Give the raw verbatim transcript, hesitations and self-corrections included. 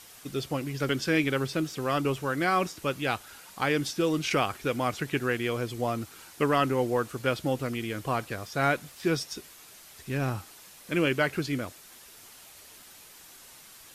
at this point, because I've been saying it ever since the Rondos were announced, but yeah, I am still in shock that Monster Kid Radio has won the Rondo Award for Best Multimedia and Podcast. That just, yeah. Anyway, back to his email.